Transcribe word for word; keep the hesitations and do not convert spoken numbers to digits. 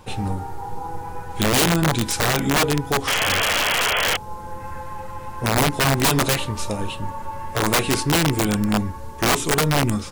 Kino. Wir nehmen die Zahl über den Bruchstellen. Und nun brauchen wir ein Rechenzeichen. Aber welches nehmen wir denn nun? Plus oder Minus?